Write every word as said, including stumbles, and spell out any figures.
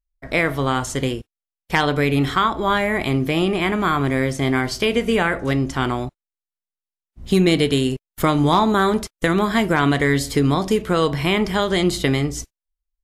air velocity, calibrating hot wire and vane anemometers in our state-of-the-art wind tunnel. Humidity, from wall-mount thermohygrometers to multi-probe handheld instruments,